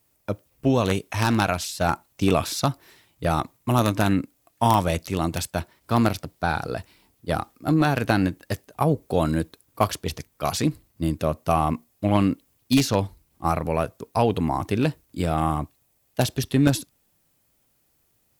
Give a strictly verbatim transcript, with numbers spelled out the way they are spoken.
puoli hämärässä tilassa ja mä laitan tämän A V-tilan tästä kamerasta päälle ja mä määritän, että, että aukko on nyt kaksi pilkku kahdeksan, niin tota, mulla on iso arvo laitettu automaatille ja tässä pystyy myös